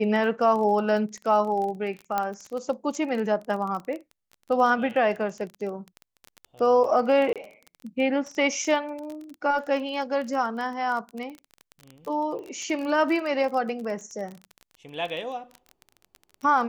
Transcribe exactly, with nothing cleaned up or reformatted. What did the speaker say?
Dinner का हो, lunch का हो, ब्रेकफास्ट, वो सब कुछ ही मिल जाता है वहां पे। तो वहां भी हाँ ट्राई कर सकते हो। तो हाँ। अगर हिल स्टेशन का कहीं अगर जाना है आपने, हम्म, तो शिमला भी मेरे अकॉर्डिंग बेस्ट है। शिमला गए हो आप? हाँ,